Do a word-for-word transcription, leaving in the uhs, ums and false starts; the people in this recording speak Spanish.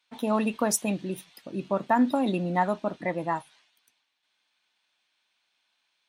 que eólico esté implícito y por tanto eliminado por brevedad.